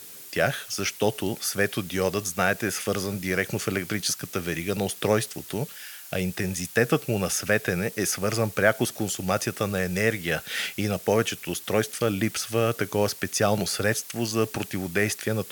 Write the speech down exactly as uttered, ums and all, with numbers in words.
тях, защото светодиодът, знаете, е свързан директно в електрическата верига на устройството, а интензитетът му на светене е свързан пряко с консумацията на енергия и на повечето устройства липсва такова специално средство за противодействие на